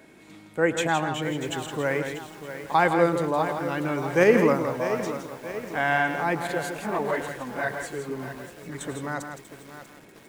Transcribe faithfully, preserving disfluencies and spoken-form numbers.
Very challenging, which is great. I've learned a lot, and I know that they've learned a lot. And I just cannot wait to come back to, to the Masters.